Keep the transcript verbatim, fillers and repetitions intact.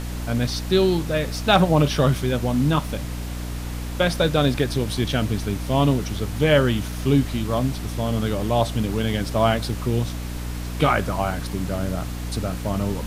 and they're still they still haven't won a trophy. They've won nothing. Best they've done is get to obviously a Champions League final, which was a very fluky run to the final. They got a last minute win against Ajax, of course. Gutted that Ajax didn't go that to that final.